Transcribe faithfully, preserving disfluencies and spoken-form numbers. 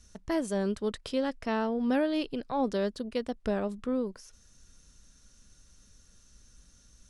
A peasant would kill a cow merely in order to get a pair of brooks.